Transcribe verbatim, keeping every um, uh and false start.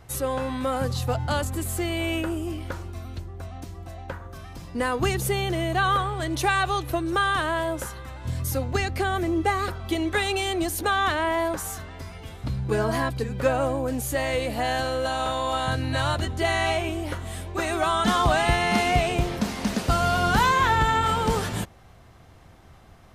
So much for us to see. Now we've seen it all and traveled for miles, so we're coming back and bringing you smiles. We'll have to go and say hello another day. We're on our way.